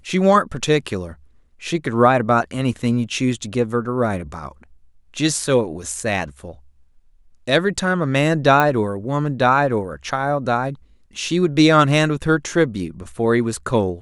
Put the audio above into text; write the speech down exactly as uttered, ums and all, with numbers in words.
She warn't particular. She could write about anything you choose to give her to write about, just so it was sadful. Every time a man died or a woman died or a child died, she would be on hand with her tribute before he was cold.